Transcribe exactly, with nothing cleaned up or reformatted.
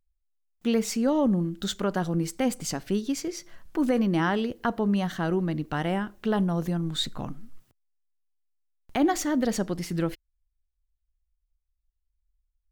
πλαισιώνουν τους πρωταγωνιστές της αφήγησης, που δεν είναι άλλοι από μια χαρούμενη παρέα πλανόδιων μουσικών. Ένας άντρας από τη συντροφιά